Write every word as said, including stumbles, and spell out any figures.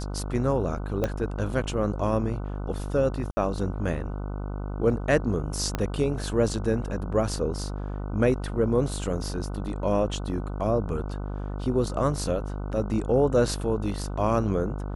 Spinola collected a veteran army of thirty thousand men. When Edmunds, the king's resident at Brussels, made remonstrances to the Archduke Albert, he was answered that the orders for this armament